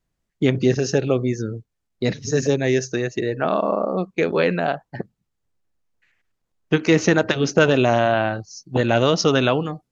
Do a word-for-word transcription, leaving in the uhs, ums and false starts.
y empieza a hacer lo mismo. Y en esa escena yo estoy así de, no, qué buena. ¿Tú qué escena te gusta de las de la dos o de la uno?